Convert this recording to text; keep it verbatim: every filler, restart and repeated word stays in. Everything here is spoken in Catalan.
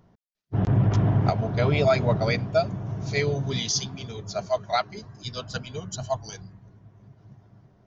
Aboqueu-hi l'aigua calenta, feu-ho bullir cinc minuts a foc ràpid i dotze minuts a foc lent.